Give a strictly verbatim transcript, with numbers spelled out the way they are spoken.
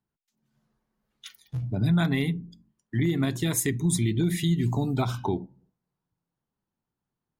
La même année, lui et Mathias épousent les deux filles du comte d'Arco.